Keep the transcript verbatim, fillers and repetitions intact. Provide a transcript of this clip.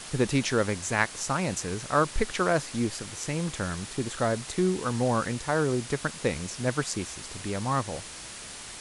To the teacher of exact sciences, our picturesque use of the same term to describe two or more entirely different things never ceases to be a marvel.